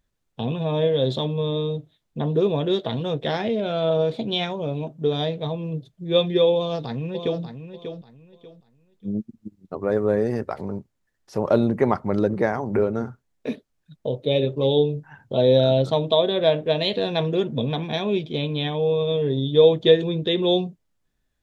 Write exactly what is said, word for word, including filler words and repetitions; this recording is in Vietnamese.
tặng nó thôi, rồi xong ờ, năm đứa mỗi đứa tặng nó một cái ờ, khác nhau rồi được rồi, còn không gom vô ờ, tặng nói chung. Ừ, hợp lý hợp lý, tặng mình xong in cái mặt mình lên cái áo mình đưa nó. Ok được luôn. Rồi ờ, xong tối đó ra ra nét đó, năm đứa bận năm áo y chang nhau, ờ, rồi vô chơi nguyên team luôn.